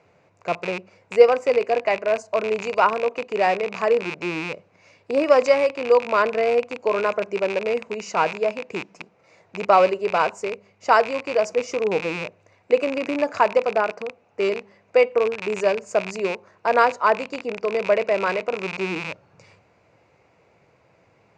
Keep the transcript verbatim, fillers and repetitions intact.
कपड़े, जेवर से लेकर कैटरर्स और निजी वाहनों के किराए में भारी वृद्धि हुई है। यही वजह है कि लोग मान रहे हैं कि कोरोना प्रतिबंध में हुई शादियां ही ठीक थी। दीपावली के बाद से शादियों की रस्में शुरू हो गई हैं, लेकिन विभिन्न खाद्य पदार्थों, तेल, पेट्रोल, डीजल, सब्जियों, अनाज आदि की कीमतों में बड़े पैमाने पर वृद्धि हुई है।